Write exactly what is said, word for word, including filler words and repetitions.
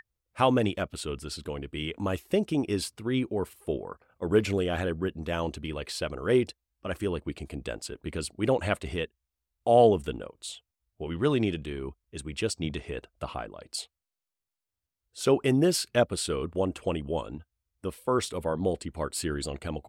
how many episodes this is going to be. My thinking is three or four. Originally, I had it written down to be like seven or eight, but I feel like we can condense it because we don't have to hit all of the notes. What we really need to do is we just need to hit the highlights. So in this episode, one twenty-one, the first of our multi-part series on chemical